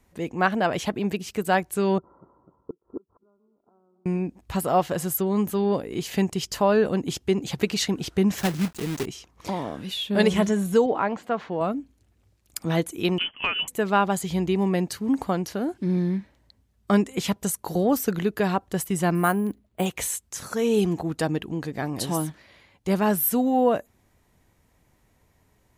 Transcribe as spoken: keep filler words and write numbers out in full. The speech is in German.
Weg machen, aber ich habe ihm wirklich gesagt so, pass auf, es ist so und so, ich finde dich toll und ich bin, ich habe wirklich geschrieben, ich bin verliebt in dich. Oh, wie schön. Und ich hatte so Angst davor, weil es eben das Beste war, was ich in dem Moment tun konnte. Mhm. Und ich habe das große Glück gehabt, dass dieser Mann extrem gut damit umgegangen ist. Toll. Der war so